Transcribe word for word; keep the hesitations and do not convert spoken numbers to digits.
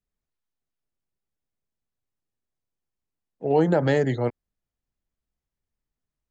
O in America.